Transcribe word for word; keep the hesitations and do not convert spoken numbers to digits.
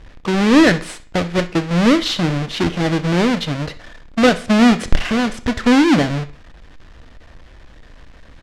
glance of recognition she had imagined must needs pass between them.